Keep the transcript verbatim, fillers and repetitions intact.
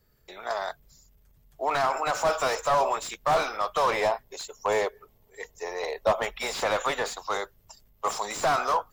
una, una, una falta de Estado municipal notoria, que se fue este, de dos mil quince a la fecha, se fue profundizando,